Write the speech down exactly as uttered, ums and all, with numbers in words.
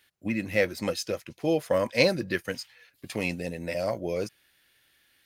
we didn't have as much stuff to pull from. And the difference between then and now was